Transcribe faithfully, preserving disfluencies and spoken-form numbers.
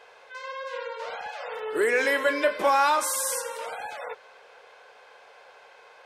Reliving the past.